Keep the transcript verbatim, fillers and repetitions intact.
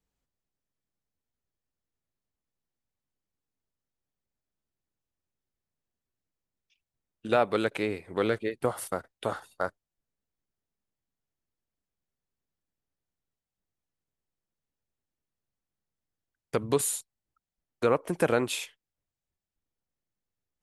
لا، بقول لك ايه بقول لك ايه تحفة تحفة. طب بص، جربت انت الرانش؟